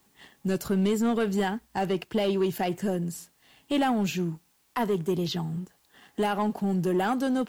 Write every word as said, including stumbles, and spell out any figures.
Notre maison revient avec Play with Icons. Et là on joue avec des légendes. La rencontre de l'un de nos